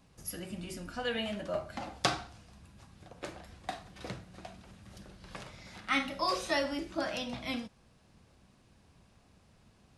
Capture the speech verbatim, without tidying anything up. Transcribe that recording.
so they can do some colouring in the book. And also we put in an